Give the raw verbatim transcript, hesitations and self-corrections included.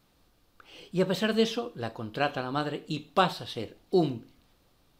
Y a pesar de eso, la contrata la madre y pasa a ser un